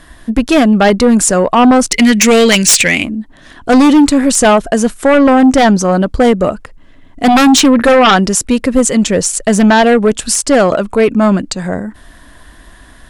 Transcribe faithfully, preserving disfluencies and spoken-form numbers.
begin by doing so almost in a drolling strain, alluding to herself as a forlorn damsel in a play-book, and then she would go on to speak of his interests as a matter which was still of great moment to her.